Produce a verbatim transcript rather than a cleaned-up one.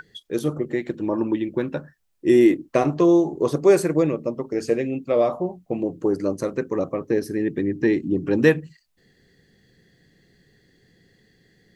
Eso creo que hay que tomarlo muy en cuenta. Eh, tanto, o sea, puede ser bueno, tanto crecer en un trabajo como pues lanzarte por la parte de ser independiente y emprender.